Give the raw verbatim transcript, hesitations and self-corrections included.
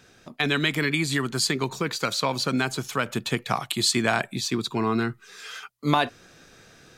And they're making it easier with the single click stuff. So all of a sudden that's a threat to TikTok. You see that? You see what's going on there? My